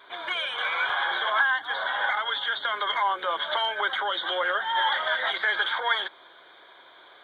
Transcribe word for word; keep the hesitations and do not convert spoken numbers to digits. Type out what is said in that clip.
So I just, I was just on the on the phone with Troy's lawyer. He says that Troy is